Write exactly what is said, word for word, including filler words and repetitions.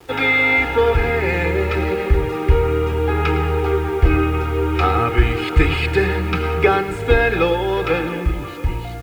Hab ich dich denn ganz verloren?